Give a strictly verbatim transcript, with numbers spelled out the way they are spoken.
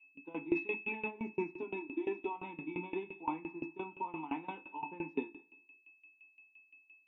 The disciplinary system is based on a demerit point system for minor offenses.